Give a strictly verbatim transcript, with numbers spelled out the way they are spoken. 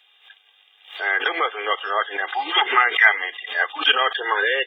အဲလုံးမဆိုတော့ကျွန်တော်ထင်တယ်ဘူးမှမှန်ကန်မယ်ထင်တယ်အခုကျွန်တော်ထင်ပါတယ်